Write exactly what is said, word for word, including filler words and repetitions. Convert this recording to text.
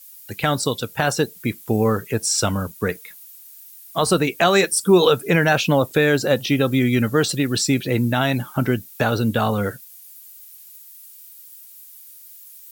the council to pass it before its summer break. Also, the Elliott School of International Affairs at G W University received a nine hundred thousand dollars